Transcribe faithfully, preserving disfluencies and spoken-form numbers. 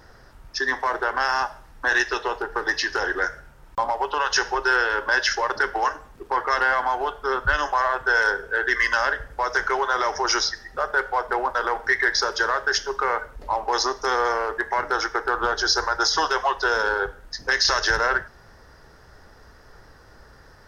Și din partea mea merită toate felicitările. Am avut un început de meci foarte bun, după care am avut nenumărate eliminări. Poate că unele au fost justificate, poate unele un pic exagerate. Știu că am văzut din partea jucătorilor de A C S M destul de multe exagerări.